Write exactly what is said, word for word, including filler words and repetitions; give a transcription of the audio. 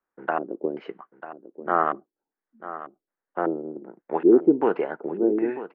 很大的关系嘛，很大的关系。那那嗯，我觉得进步的点，我觉得于